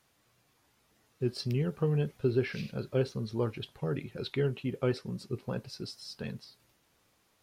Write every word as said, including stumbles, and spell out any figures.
Its near-permanent position as Iceland's largest party has guaranteed Iceland's Atlanticist stance.